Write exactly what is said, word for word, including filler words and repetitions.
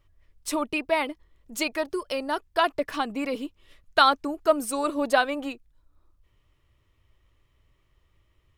ਛੋਟੀ ਭੈਣ, ਜੇਕਰ ਤੂੰ ਇੰਨਾ ਘੱਟ ਖਾਂਦੀ ਰਹੀ ਤਾਂ ਤੂੰ ਕਮਜ਼ੋਰ ਹੋ ਜਾਵੇਂਗੀ।